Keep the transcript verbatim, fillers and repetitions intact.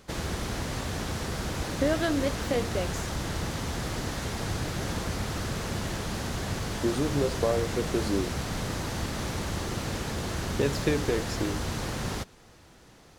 Höre mit Feldbecks. Wir suchen das magische Flüssel. Jetzt Feldbechsen.